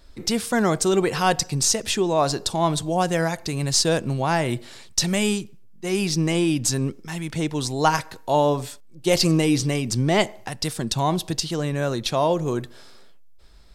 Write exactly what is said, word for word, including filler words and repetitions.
different, or it's a little bit hard to conceptualize at times why they're acting in a certain way. To me, these needs and maybe people's lack of getting these needs met at different times, particularly in early childhood,